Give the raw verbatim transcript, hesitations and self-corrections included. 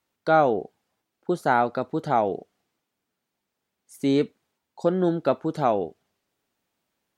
เก้าผู้สาวกับผู้เฒ่าสิบคนหนุ่มกับผู้เฒ่า